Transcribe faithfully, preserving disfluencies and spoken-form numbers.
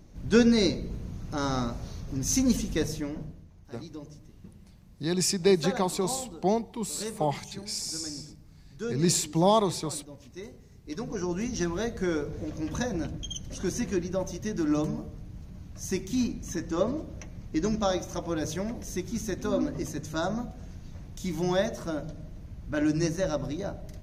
Donner un, une signification à l'identité. E ele se dedica aos seus pontos fortes. Ele explora os seus... Et donc aujourd'hui, j'aimerais qu'on comprenne ce que c'est que l'identité de l'homme, c'est qui cet homme, et donc par extrapolation, c'est qui cet homme et cette femme qui vont être bah, le Nézer Abria.